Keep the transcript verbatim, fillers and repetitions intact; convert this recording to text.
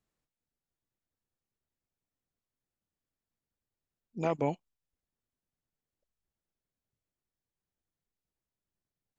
Ah bon?